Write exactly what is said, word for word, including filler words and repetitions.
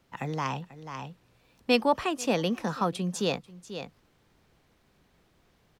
而来。美国派遣林肯号军舰